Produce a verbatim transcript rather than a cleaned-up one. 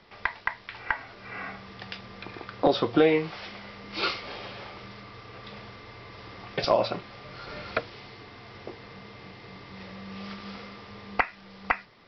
Also playing. It's awesome.